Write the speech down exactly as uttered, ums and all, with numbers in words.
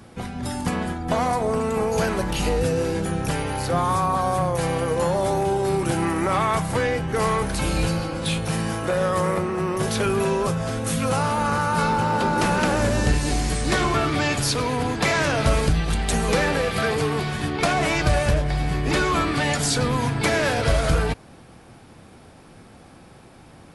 Oh, when the kids are old enough, we're gonna teach them to fly. You and me together, do anything, baby. You and me together.